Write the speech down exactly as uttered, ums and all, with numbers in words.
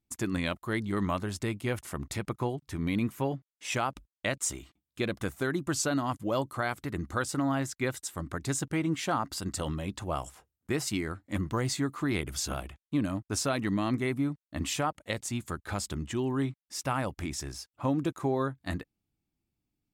Instantly upgrade your Mother's Day gift from typical to meaningful? Shop Etsy. Get up to thirty percent off well-crafted and personalized gifts from participating shops until May twelfth. This year, embrace your creative side. You know, the side your mom gave you. And shop Etsy for custom jewelry, style pieces, home decor, and